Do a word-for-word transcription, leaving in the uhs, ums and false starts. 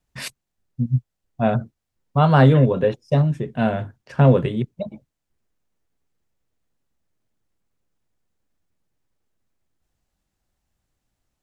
嗯，呃妈妈用我的香水，呃，穿我的衣服。